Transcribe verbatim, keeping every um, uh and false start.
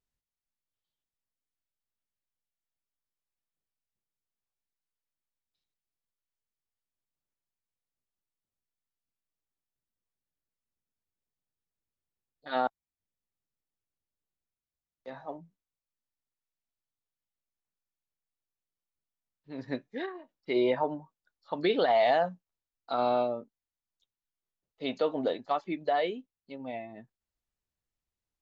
À, dạ không. Thì không không biết là ờ, thì tôi cũng định coi phim đấy nhưng mà